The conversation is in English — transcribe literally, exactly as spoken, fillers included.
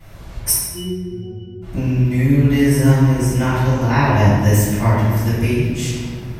Nudism is not allowed at this part of the beach.